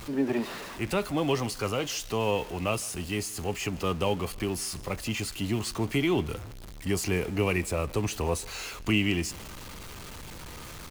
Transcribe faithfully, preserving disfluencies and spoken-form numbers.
Дмитрий. Итак, мы можем сказать, что у нас есть, в общем-то, Даугавпилс практически юрского периода, если говорить о том, что у вас появились